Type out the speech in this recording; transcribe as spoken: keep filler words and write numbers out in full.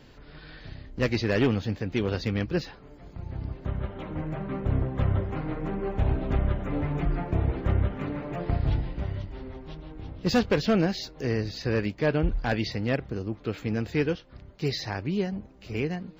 Ya quisiera yo unos incentivos así en mi empresa. Esas personas eh, se dedicaron a diseñar productos financieros que sabían que eran